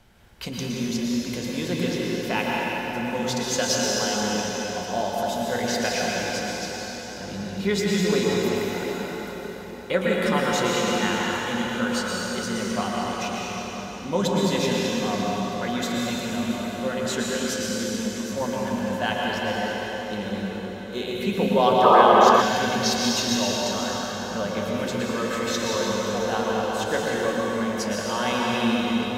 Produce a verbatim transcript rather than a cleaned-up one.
can do music, because music is, in fact, the most accessible language of all for some very special reasons. I mean, here's, here's the way you want to think about it. Every conversation you have in person is an improvisation. Most musicians um, are used to thinking of learning certain pieces of music and performing them, but the fact is that, you know, if people walked around giving speeches all the time, like if you went to the grocery store and you pulled out a script you wrote and said, I need